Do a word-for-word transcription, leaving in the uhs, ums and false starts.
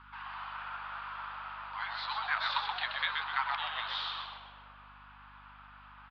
Pois olha só que feliz caminhos.